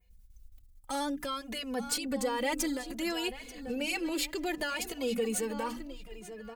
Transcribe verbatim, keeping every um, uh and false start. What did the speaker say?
Hong Kong दे मच्छी बजारै च लंघदे होई में मुश्क बर्दाश्त नेईं करी सकदा।